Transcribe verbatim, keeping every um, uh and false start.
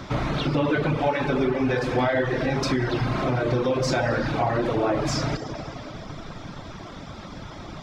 The other component of the room that's wired into uh, the load center are the lights.